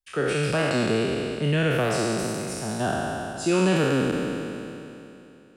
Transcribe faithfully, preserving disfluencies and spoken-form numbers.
subscribe to Viking Day and notifies you when it's time up, so you'll never